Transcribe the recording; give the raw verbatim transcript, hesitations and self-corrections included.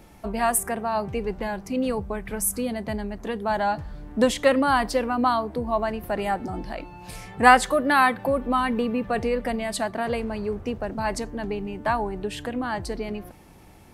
અભ્યાસ કરવા આવતી વિદ્યાર્થીનીઓ પર ટ્રસ્ટી અને તેના મિત્ર દ્વારા દુષ્કર્મ આચરવામાં આવતું હોવાની ફરિયાદ નોંધાઈ. રાજકોટના આટકોટમાં ડીબી પટેલ કન્યા છાત્રાલયમાં યુવતી પર ભાજપના બે નેતાઓએ દુષ્કર્મ આચર્યાની